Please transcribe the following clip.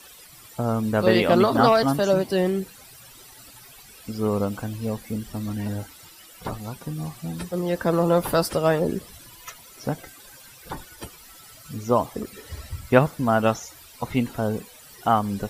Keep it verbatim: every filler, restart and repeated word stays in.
Ähm, da so, werde ich auch nicht nachpflanzen. Noch Hütte hin. So, dann kann hier auf jeden Fall meine Baracke noch hin. Und hier kann noch eine Försterei hin. Zack. So. Wir hoffen mal, dass auf jeden Fall ähm, das